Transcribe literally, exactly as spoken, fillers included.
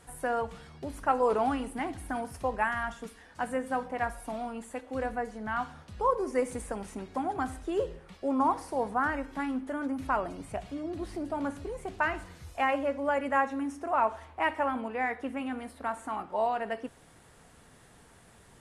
os calorões, né, que são os fogachos, às vezes alterações, secura vaginal, todos esses são sintomas que o nosso ovário está entrando em falência. E um dos sintomas principais é a irregularidade menstrual. É aquela mulher que vem a menstruação agora, daqui